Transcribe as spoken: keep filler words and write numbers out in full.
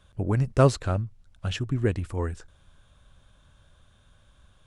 But when it does come, I shall be ready for it.